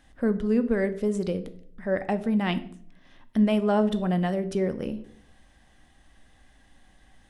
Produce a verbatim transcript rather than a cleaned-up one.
Her blue bird visited her every night, and they loved one another dearly.